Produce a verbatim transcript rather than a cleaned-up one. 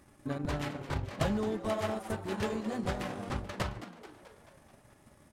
na na, ano ba sa tuloy na na?